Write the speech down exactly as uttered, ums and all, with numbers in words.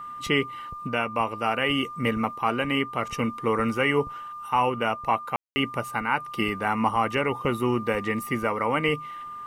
چې د باغدارۍ مېلمه پالنې پرچون پلورنځیو او د پاککارۍ په صنعت کې د مهاجرو ښځو د جنسي ځورونې